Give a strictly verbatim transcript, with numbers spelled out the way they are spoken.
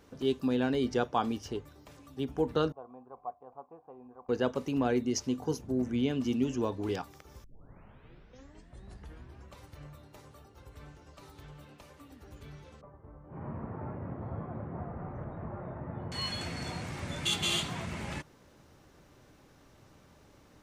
એક મહિલાને ઈજા પામી છે। રિપોર્ટર ધર્મેન્દ્ર પાટિયા સાથે શૈલેન્દ્ર પ્રજાપતિ, મારી દેશની ખુશ્બુ, વીએમજી ન્યૂઝ વાઘોડિયા।